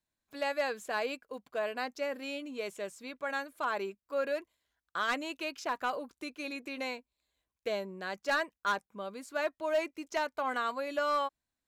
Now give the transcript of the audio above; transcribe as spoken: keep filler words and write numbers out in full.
आपल्या वेवसायीक उपकरणाचें रीण येसस्वीपणान फारीक करून आनीक एक शाखा उक्ती केली तिणे तेन्नाच्यान आत्मविस्वास पळय तिच्या तोंडावयलो.